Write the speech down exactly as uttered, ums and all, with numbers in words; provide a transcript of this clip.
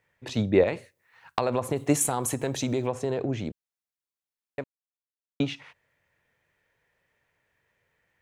příběh, ale vlastně ty sám si ten příběh vlastně neužíváš.